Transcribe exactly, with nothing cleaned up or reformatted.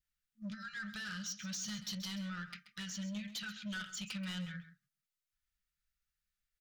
Werner Best was sent to Denmark as a new tough Nazi commander.